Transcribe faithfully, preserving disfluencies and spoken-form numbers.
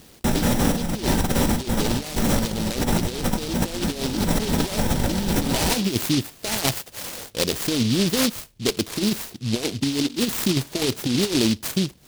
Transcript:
Is fast and it still uses, but the crease won't be an issue for its nearly two